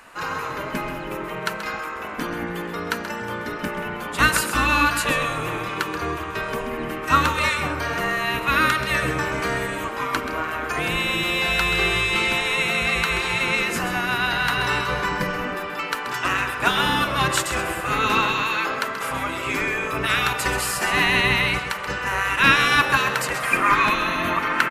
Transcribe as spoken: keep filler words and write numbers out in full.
Say that I've got to throw